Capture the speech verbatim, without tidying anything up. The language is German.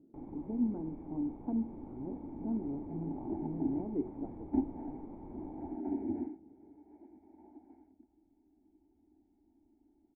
Wenn man schon Pfand zahlt, dann sollte man auch eine Mehrwegflasche bezahlen.